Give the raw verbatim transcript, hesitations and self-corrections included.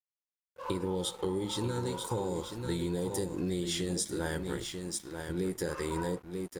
It was originally called the United Nations Library. Later, the United